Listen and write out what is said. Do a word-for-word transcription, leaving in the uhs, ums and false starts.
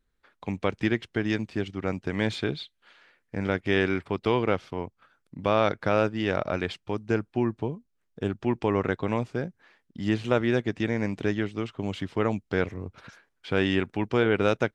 compartir experiencias durante meses en la que el fotógrafo va cada día al spot del pulpo, el pulpo lo reconoce y es la vida que tienen entre ellos dos como si fuera un perro. O sea, y el pulpo de verdad te,